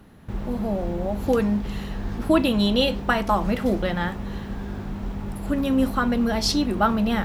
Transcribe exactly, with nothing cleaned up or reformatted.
โอ้โหคุณพูดอย่างนี้นี่ไปต่อไม่ถูกเลยนะคุณยังมีความเป็นมืออาชีพอยู่บ้างไหมเนี่ย